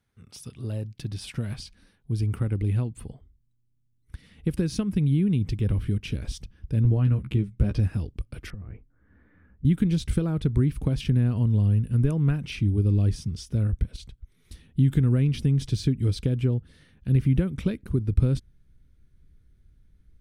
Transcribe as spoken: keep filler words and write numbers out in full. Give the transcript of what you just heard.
that led to distress was incredibly helpful. If there's something you need to get off your chest, then why not give BetterHelp a try? You can just fill out a brief questionnaire online and they'll match you with a licensed therapist. You can arrange things to suit your schedule, and if you don't click with the person